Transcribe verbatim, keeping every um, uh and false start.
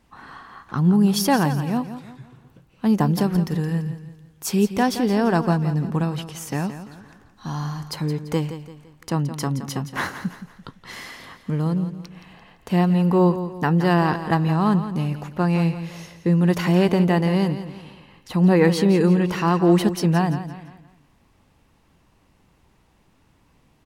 악몽의 시작 아니에요? 아니 남자분들은 재입대 하실래요? 라고 하면 뭐라고 하시겠어요? 아 절대 점점점. 물론 대한민국 남자라면 네, 국방의 의무를 다해야 된다는 정말 열심히 의무를 다하고 오셨지만